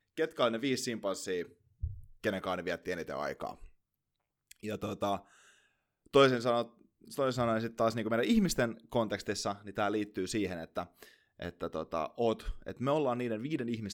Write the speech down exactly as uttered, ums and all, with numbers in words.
ketkä on ne viisi simpanssia, kenen kanssa ne vietti eniten aikaa. Ja tota, toisin sanoen, toisin sanoen sitten taas niin kuin meidän ihmisten kontekstissa, niin tämä liittyy siihen, että, että, tota, oot, että me ollaan niiden viiden ihmisten